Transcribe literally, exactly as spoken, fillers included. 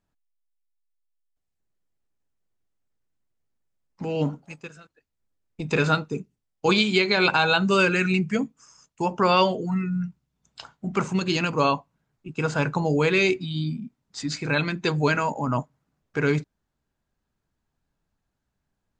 Oh, interesante, interesante. Oye, ya que habl- hablando de oler limpio, tú has probado un, un perfume que yo no he probado y quiero saber cómo huele y si, si realmente es bueno o no. Pero he visto,